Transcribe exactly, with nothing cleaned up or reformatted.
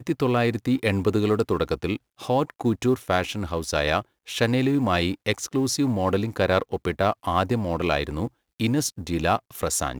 ആയിരത്തി തൊള്ളായിരത്തി എൺപതുകളുടെ തുടക്കത്തിൽ haute couture fashion ഹൗസായ ഷനെലുമായി exclusive modelling കരാർ ഒപ്പിട്ട ആദ്യ മോഡലായിരുന്നു ഇനെസ് ഡി ലാ ഫ്രെസാഞ്ച്.